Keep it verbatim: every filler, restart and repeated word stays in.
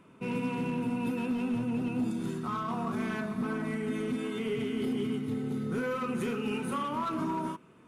áo em bay hương rừng gió